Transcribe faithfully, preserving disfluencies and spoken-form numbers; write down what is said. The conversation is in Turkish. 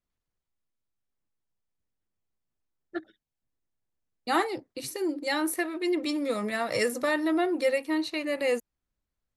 Yani işte yani sebebini bilmiyorum ya. Ezberlemem gereken şeyleri ezberlemem.